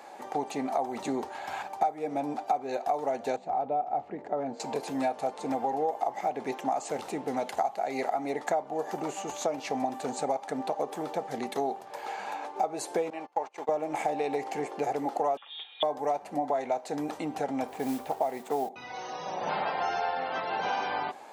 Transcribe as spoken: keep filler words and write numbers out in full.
ፑቲን አውጁ አብየመን አብ አውራጃ ሰዓዳ አፍሪካውያን ስደተኛታት ነበርዎ አብ ሓደ ቤት ማእሰርቲ በመጥቃዕት አየር አሜሪካ በውሕዱ ስልሳ ወሸሞንተ ሰባት ከም ተቀትሉ ተፈሊጡ አብ ስፔንን ፖርቹጋልን ኃይል ኤሌክትሪክ ድሕሪ ምቁራጽ ባቡራት ሞባይላትን ኢንተርኔትን ተቋሪጡ